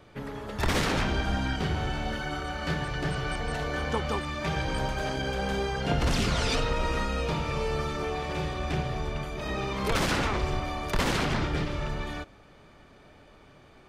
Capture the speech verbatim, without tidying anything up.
Don't, don't.